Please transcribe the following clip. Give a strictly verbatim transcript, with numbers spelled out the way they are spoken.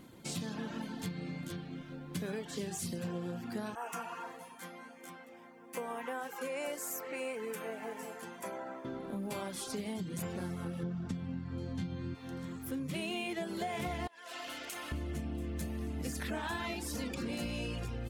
Purchase of God, born of His Spirit, washed in His blood. For me to live is Christ in me,